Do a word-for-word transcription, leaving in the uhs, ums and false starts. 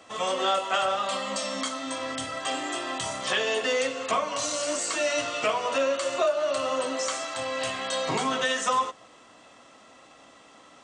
qu'on attend. J'ai dépensé tant de force pour des enfants.